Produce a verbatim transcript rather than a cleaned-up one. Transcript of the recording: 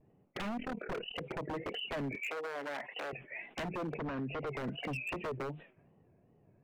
Council cuts to public expenditure were enacted and implemented against considerable